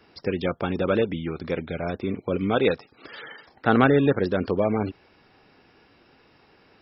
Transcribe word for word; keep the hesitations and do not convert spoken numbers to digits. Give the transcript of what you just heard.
ministeera Jaappaanii dabalee biyyoota gargaraatiin wal mari'ate. Tan maleellee pireezidaantii Obaamaan